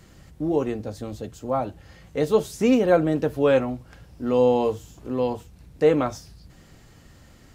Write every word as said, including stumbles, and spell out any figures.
u orientación sexual. Esos sí realmente fueron los, los temas